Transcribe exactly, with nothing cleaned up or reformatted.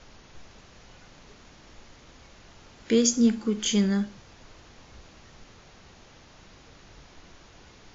песни кучина